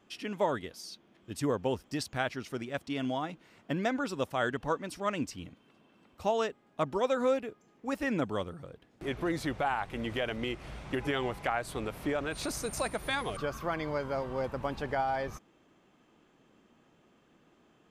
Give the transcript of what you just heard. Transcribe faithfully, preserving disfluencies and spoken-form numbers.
Christian Vargas. The two are both dispatchers for the F D N Y and members of the fire department's running team. Call it a brotherhood within the brotherhood. It brings you back and you get to meet, you're dealing with guys from the field, and it's just, it's like a family. Just running with a, with a bunch of guys.